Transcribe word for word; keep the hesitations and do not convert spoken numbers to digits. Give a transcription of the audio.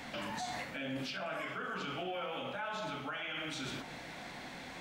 And shall I give rivers of oil and thousands of rams as